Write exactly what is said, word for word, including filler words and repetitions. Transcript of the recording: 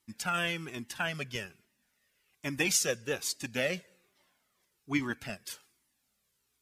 time and time again. And they said this, today, we repent.